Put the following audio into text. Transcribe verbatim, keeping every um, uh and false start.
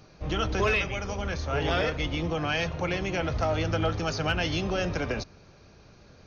Yo no estoy polémico. de acuerdo con eso. ¿eh? Yo creo que Jingo no es polémica, lo estaba viendo la última semana. Jingo es entretención.